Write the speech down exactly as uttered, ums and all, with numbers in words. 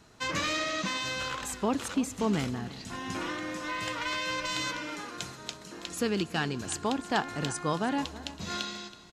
Sportski spomenar. Sa velikanima sporta razgovara